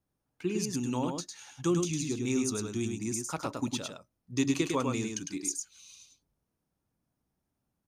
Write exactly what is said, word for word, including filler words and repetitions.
Please do not, don't use your nails while doing this. Kata kucha. Dedicate one nail to this.